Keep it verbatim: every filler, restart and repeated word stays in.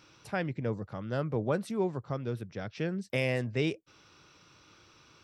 time you can overcome them. But once you overcome those objections and they